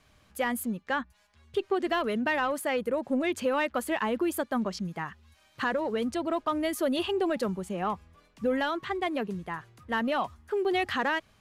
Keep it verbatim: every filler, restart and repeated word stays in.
있지 않습니까? 픽포드가 왼발 아웃사이드로 공을 제어할 것을 알고 있었던 것입니다. 바로 왼쪽으로 꺾는 소니 행동을 좀 보세요. 놀라운 판단력입니다. 라며 흥분을 가라앉